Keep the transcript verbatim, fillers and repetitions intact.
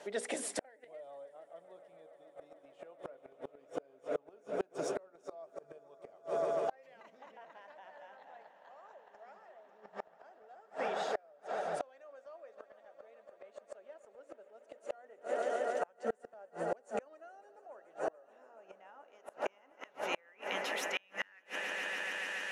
We just get started. Well, I, I'm looking at the, the, the show prep, and it literally says, Elizabeth to start us off, and then look out. I know. Like, all right. I love these shows. So I know, as always, we're going to have great information. So yes, Elizabeth, let's get started. Talk to us about what's going on in the mortgage world. Oh, you know, it's been a very interesting